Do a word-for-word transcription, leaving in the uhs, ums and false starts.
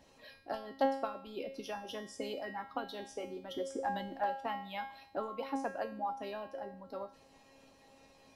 تدفع باتجاه جلسة انعقاد جلسة لمجلس الأمن ثانية وبحسب المعطيات المتوفرة